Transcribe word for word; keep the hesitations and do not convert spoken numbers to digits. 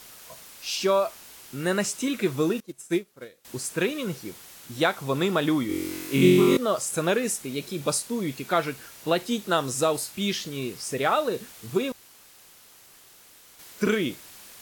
що не настільки великі цифри у стримінгів, як вони малюють. І, відповідно, сценаристи, які бастують і кажуть, платіть нам за успішні серіали, ви три